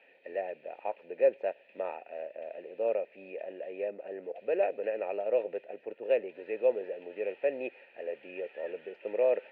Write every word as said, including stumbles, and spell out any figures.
لعب عقد جلسة مع الإدارة في الأيام المقبلة بناء على رغبة البرتغالي جوزيه جوميز المدير الفني الذي يطالب باستمرار